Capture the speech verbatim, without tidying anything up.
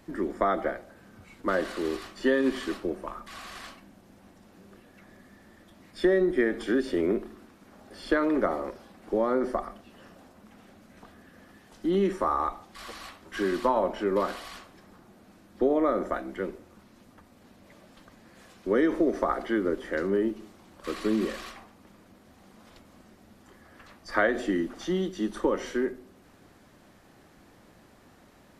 民主发展迈出坚实步伐，坚决执行香港国安法，依法止暴制乱、拨乱反正，维护法治的权威和尊严，采取积极措施，